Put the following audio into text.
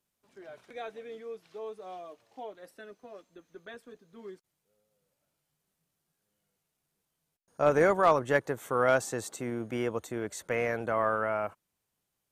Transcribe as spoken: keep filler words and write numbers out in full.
You guys even use those uh, cord, external cord. The, the best way to do is Uh, the overall objective for us is to be able to expand our uh,